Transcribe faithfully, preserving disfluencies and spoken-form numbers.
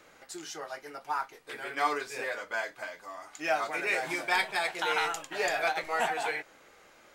too short, like in the pocket. You if know you notice, yeah. he had a backpack on. Yeah, he did. He was backpacking in. Yeah, got the markers right.